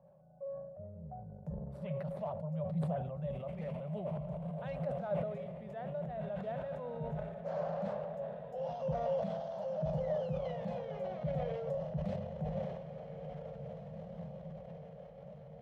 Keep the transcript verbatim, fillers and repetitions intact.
Si è incazzato il mio pisello nella B M W. Ha incazzato il pisello nella B M W.